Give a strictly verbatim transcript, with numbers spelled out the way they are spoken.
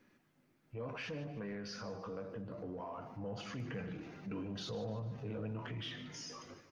Yorkshire players have collected the award most frequently, doing so on eleven occasions.